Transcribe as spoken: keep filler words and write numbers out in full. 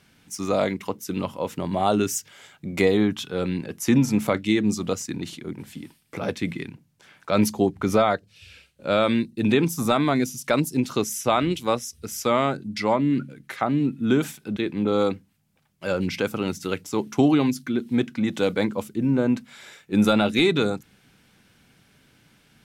sozusagen trotzdem noch auf normales Geld ähm, Zinsen vergeben, sodass sie nicht irgendwie pleite gehen. Ganz grob gesagt. Ähm, in dem Zusammenhang ist es ganz interessant, was Sir John Cunliffe, tretende äh, stellvertretendes Direktoriumsmitglied der Bank of England, in seiner Rede